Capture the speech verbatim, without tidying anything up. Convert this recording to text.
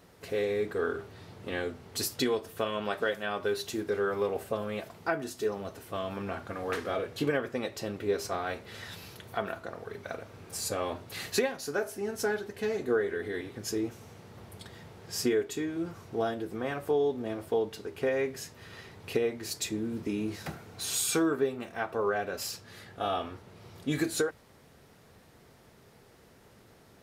keg, or you know, just deal with the foam. Like right now, those two that are a little foamy, I'm just dealing with the foam. I'm not going to worry about it. Keeping everything at ten P S I, I'm not going to worry about it. So, so yeah, so that's the inside of the kegerator here. You can see C O two line to the manifold, manifold to the kegs, kegs to the serving apparatus. Um, you could certainly